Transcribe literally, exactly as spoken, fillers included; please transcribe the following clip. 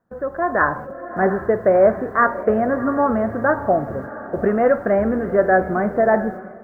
o seu cadastro, mas o C P F apenas no momento da compra. O primeiro prêmio no Dia das Mães será de